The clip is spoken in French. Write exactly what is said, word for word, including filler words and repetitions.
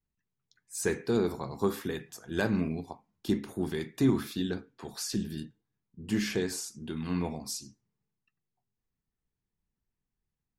Cette œuvre reflète l'amour qu'éprouvait Théophile pour Sylvie, duchesse de Montmorency.